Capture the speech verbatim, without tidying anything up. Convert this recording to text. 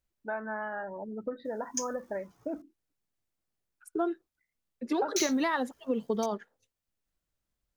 لا انا انا ما باكلش لا لحمه ولا فراخ. اصلا انت ممكن أص- تعمليها على فكره بالخضار.